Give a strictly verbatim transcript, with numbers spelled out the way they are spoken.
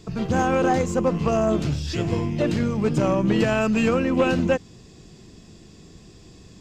Up in paradise up above, if you would tell me I'm the only one that